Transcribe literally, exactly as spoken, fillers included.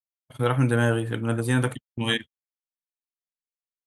راح من دماغي ابن الذين ده كان اسمه ايه؟